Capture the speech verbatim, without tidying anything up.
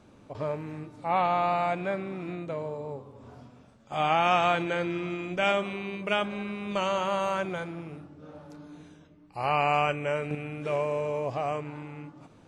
हम आनंदो आनंदम ब्रह्मानंद आनंदो हम